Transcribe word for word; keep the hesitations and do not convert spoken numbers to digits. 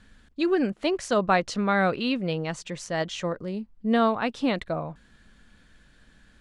You wouldn't think so by tomorrow evening, Esther said shortly. No, I can't go.